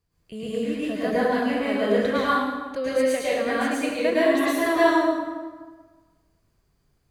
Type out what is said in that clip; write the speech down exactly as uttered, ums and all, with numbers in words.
एक भी कदम अगर मैं गलत उठाऊं तो इस चट्टान से गिरकर मर सकता हूँ।